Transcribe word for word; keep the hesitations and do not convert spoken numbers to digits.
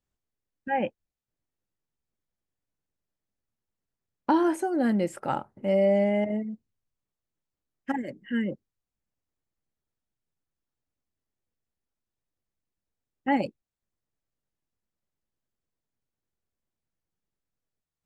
はい。ああ、そうなんですか。へえ。はい、はい、はい。